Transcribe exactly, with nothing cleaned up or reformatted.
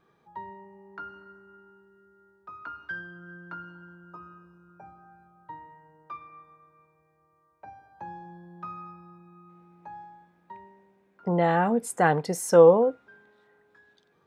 Now it's time to sew